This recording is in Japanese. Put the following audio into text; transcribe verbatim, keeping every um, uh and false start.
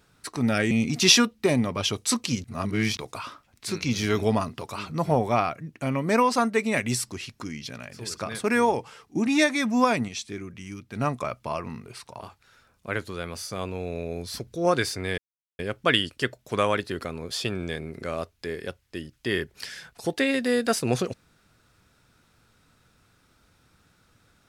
少ないいち出店の場所月何分とか月じゅうごまんとかの方が、うん、あのメロウさん的にはリスク低いじゃないですか。 そうですね。それを売上歩合にしてる理由って何かやっぱあるんですか？ あ, ありがとうございます。あのそこはですね、やっぱり結構こだわりというかあの信念があってやっていて、固定で出すもちろん